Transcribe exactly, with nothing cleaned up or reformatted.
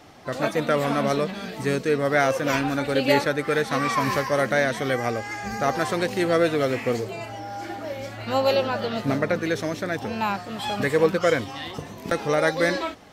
আপনার চিন্তা ভাবনা ভালো, যেহেতু এইভাবে আছেন আমি মনে করি বিয়ে শাদী করে স্বামীর সংসার করাটাই আসলে ভালো। তো আপনার সঙ্গে কিভাবে যোগাযোগ করব? মোবাইলের মাধ্যমে। নাম্বারটা দিলে সমস্যা নাই তো? না, কোনো সমস্যা। দেখে বলতে পারেন? খোলা রাখবেন।